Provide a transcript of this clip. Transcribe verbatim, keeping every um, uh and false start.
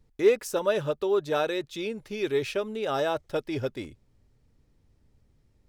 એક સમય હતો જ્યારે ચીનથી રેશમની આયાત થતી હતી.